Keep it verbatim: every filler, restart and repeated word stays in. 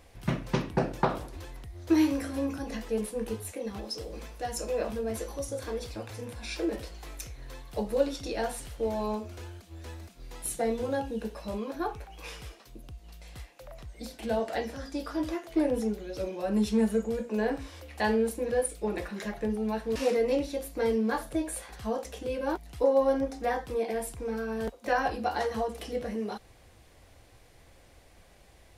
Meinen grauen Kontaktlinsen geht es genauso. Da ist irgendwie auch eine weiße Kruste dran. Ich glaube, die sind verschimmelt. Obwohl ich die erst vor zwei Monaten bekommen habe. Ich glaube einfach, die Kontaktlinsenlösung war nicht mehr so gut, ne? Dann müssen wir das ohne Kontaktlinsen machen. Okay, dann nehme ich jetzt meinen Mastix Hautkleber und werde mir erstmal da überall Hautkleber hinmachen.